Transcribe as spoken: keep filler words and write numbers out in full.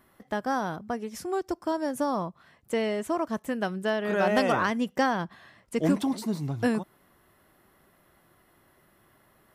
했다가 막 이렇게 스몰 토크 하면서 이제 서로 같은 남자를 그래. 만난 걸 아니까 이제 엄청 그, 친해진다니까? 네,